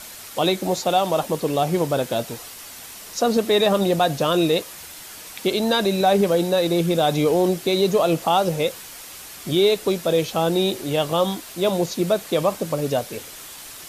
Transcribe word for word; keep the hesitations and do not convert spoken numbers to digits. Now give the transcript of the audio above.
वालेकुमुस्सलाम वरहमतुल्लाहि वबरकातुह। सबसे पहले हम ये बात जान लें कि इन्ना लिल्लाहि व इन्ना इलैहि राजिऊन के ये जो अल्फाज है ये कोई परेशानी या गम या मुसीबत के वक्त पढ़े जाते हैं।